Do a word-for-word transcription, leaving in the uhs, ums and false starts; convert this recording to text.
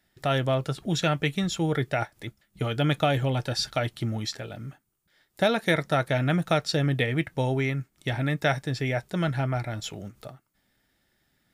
taivaalta useampikin suuri tähti, joita me kaiholla tässä kaikki muistelemme. Tällä kertaa käännämme katseemme David Bowien ja hänen tähtensä jättämän hämärän suuntaan.